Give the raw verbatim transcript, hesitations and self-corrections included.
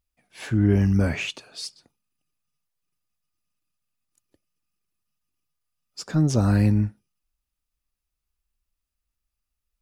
fühlen möchtest. Es kann sein,